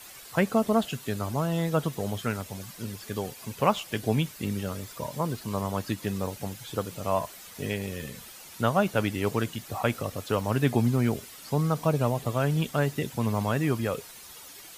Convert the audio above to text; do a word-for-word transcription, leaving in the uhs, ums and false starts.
パイカートラッシュっていう名前がちょっと面白いなと思うんですけど、トラッシュってゴミって意味じゃないですか。なんでそんな名前ついてるんだろうと思って調べたら、えー、長い旅で汚れ切ったハイカーたちはまるでゴミのよう。そんな彼らは互いにあえてこの名前で呼び合う。